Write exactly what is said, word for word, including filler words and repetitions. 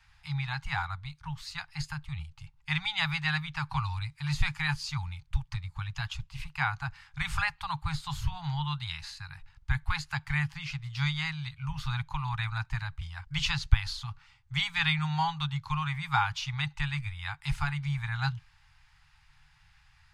Emirati Arabi, Russia e Stati Uniti. Erminia vede la vita a colori e le sue creazioni, tutte di qualità certificata, riflettono questo suo modo di essere. Per questa creatrice di gioielli l'uso del colore è una terapia. Dice spesso: vivere in un mondo di colori vivaci mette allegria e fa rivivere la